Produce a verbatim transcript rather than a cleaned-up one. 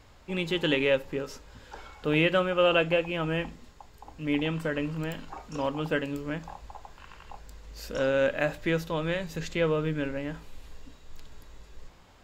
नीचे चले गए एफ पी एस। तो ये तो हमें पता लग गया कि हमें मीडियम सेटिंग्स में, नॉर्मल सेटिंग्स में एफ पी एस तो हमें सिक्सटी अबव ही मिल रहे हैं।